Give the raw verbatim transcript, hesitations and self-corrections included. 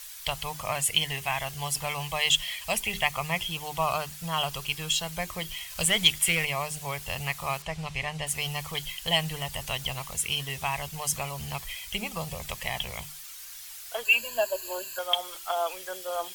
tatok az Élő Várad mozgalomba, és azt írták a meghívóba a nálatok idősebbek, hogy az egyik célja az volt ennek a tegnapi rendezvénynek, hogy lendületet adjanak az Élő Várad mozgalomnak. Ti mit gondoltok erről? Az Élő Várad mozgalom uh, úgy gondolom,